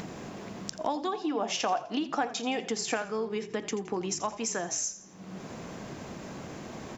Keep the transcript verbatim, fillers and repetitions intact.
Although he was shot, Lee continued to struggle with the two police officers.